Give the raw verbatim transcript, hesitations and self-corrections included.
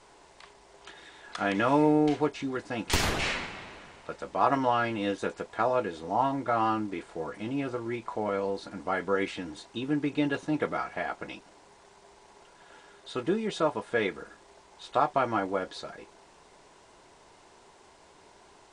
I know what you were thinking, but the bottom line is that the pellet is long gone before any of the recoils and vibrations even begin to think about happening. So do yourself a favor, stop by my website.